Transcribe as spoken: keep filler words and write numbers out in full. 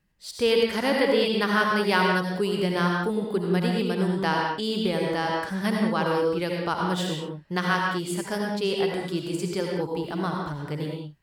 State ꯈꯔꯗꯗꯤ ꯅꯍꯥꯛꯅ ꯌꯥꯝꯅ ꯀꯨꯏꯗꯅ ꯄꯨꯡ ꯀꯨꯟꯃꯔꯤꯒꯤ ꯃꯅꯨꯡꯗ ꯏꯃꯦꯏꯜꯗ ꯈꯪꯍꯟ ꯋꯥꯔꯣꯜ ꯄꯤꯔꯛꯄ ꯑꯃꯁꯨꯡ ꯅꯍꯥꯛꯀꯤ ꯁꯛꯈꯪꯆꯦ ꯑꯗꯨꯒꯤ ꯗꯤꯖꯤꯇꯦꯜ ꯀꯣꯄꯤ ꯑꯃ ꯐꯪꯒꯅꯤ꯫